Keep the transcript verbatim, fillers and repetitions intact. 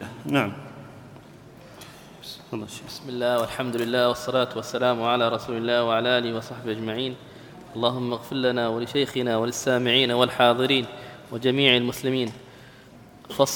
نعم. بسم الله والحمد لله والصلاة والسلام على رسول الله وعلى آله وصحبه أجمعين. اللهم اغفر لنا ولشيخنا وللسامعين والحاضرين وجميع المسلمين.